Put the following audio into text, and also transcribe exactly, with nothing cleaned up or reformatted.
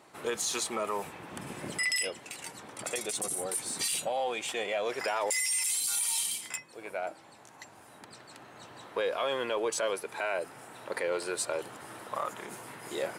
It's just metal. Yep. I think this one works. Holy shit, yeah, look at that one. Look at that. Wait, I don't even know which side was the pad. Okay, it was this side. Wow, dude. Yeah.